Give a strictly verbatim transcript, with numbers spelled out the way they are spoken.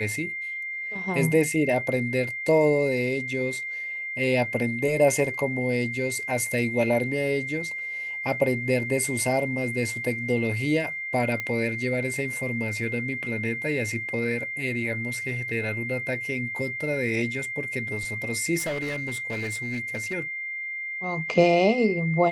¿sí? Es Ajá. decir, aprender todo de ellos, eh, aprender a ser como ellos, hasta igualarme a ellos, aprender de sus armas, de su tecnología, para poder llevar esa información a mi planeta y así poder, eh, digamos que generar un ataque en contra de ellos, porque nosotros sí sabríamos cuál es su ubicación. Ok, bueno.